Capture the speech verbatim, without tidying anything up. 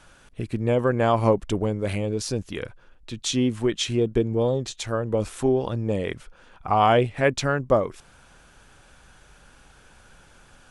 He could never now hope to win the hand of Cynthia, to achieve which he had been willing to turn both fool and knave. I had turned both.